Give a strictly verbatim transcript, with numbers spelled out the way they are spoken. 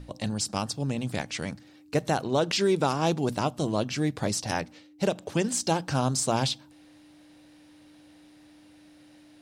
and responsible manufacturing. Get that luxury vibe without the luxury price tag. Hit up quince.com slash